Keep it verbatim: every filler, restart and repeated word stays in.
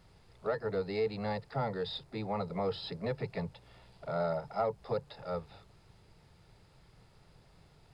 record of the eighty-ninth Congress be one of the most significant uh, output of